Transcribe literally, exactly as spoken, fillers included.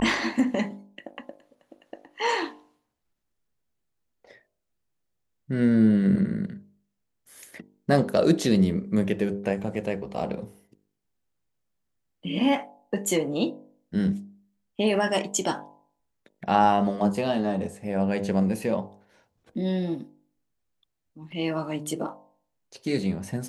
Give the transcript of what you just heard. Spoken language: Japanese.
うーん。なんか宇宙に向けて訴えかけたいことある？え、宇宙にうん。平和が一番。ああ、もう間違いないです。平和が一番ですよ。うん。もう平和が一番。地球人は戦争